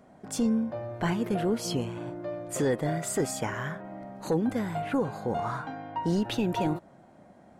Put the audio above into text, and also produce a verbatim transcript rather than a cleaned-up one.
金白的如雪，紫的似霞，红的若火，一片片